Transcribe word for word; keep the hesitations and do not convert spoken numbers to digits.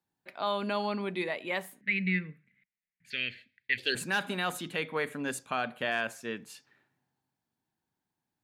Oh, no one would do that. Yes, they do. So if, if there's nothing else you take away from this podcast, it's